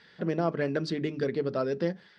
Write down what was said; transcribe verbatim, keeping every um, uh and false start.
में ना आप रैंडम सीडिंग करके बता देते हैं